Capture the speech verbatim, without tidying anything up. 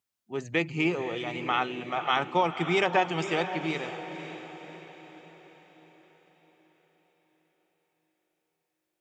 with big he يعني مع ال مع مع الكور الكبيرة تأتي مسيرات كبيرة.